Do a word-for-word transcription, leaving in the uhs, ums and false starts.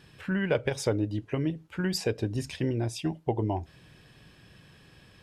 Plus la personne est diplômée, plus cette discrimination augmente.